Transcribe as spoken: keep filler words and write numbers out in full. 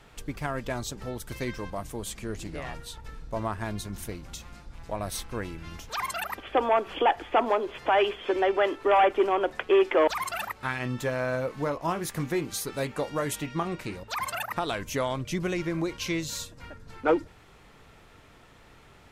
to be carried down St Paul's Cathedral by four security guards, yeah. by my hands and feet, while I screamed. Someone slapped someone's face and they went riding on a pig. Or... And, uh, well, I was convinced that they'd got roasted monkey. Hello, John. Do you believe in witches? No.